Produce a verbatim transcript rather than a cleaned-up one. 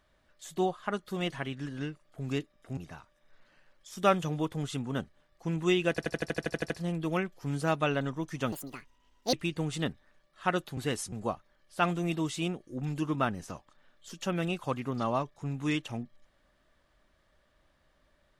수도 하르툼의 다리를 봅니다. 수단 정보통신부는 군부의 같은 행동을 군사반란으로 규정했습니다. 에이피통신은 하르툼의 에스과 쌍둥이 도시인 옴두르만에서 수천 명이 거리로 나와 군부의 정